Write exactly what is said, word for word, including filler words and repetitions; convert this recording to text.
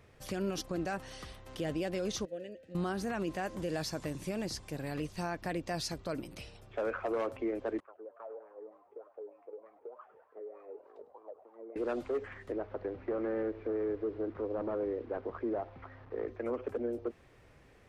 Nos cuenta que a día de hoy suponen más de la mitad de las atenciones que realiza Cáritas actualmente. Se ha dejado aquí en Cáritas local un migrante en las atenciones eh, desde el programa de, de acogida. Eh, tenemos que tener en cuenta